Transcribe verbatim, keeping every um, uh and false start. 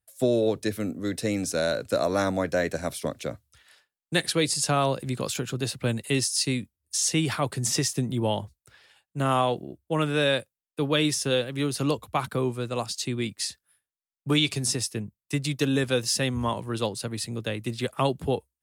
four different routines there that allow my day to have structure. Next way to tell if you've got structural discipline is to see how consistent you are. Now, one of the, the ways to, if you were to look back over the last two weeks, were you consistent? Did you deliver the same amount of results every single day? Did you output